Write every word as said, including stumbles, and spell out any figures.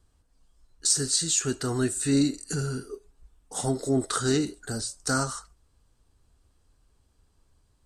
Celle-ci souhaite en effet euh, rencontrer la star